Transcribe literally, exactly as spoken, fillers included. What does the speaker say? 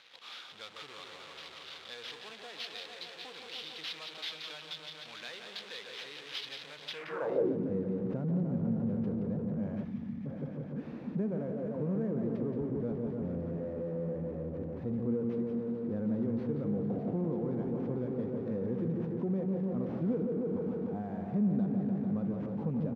が来るわけです。えー、そこに対して一歩でも引いてしまった瞬間にもうライブ自体が成立しなくなっちゃうぐらい、えー、残念な話になっちゃうんですね。だからこのライブで一番僕が、えー、絶対にこれをやらないようにするのはもう心が折れない、それだけ、えー、別にツッコめあのすぐ、えー、変なまで突っ込んじゃ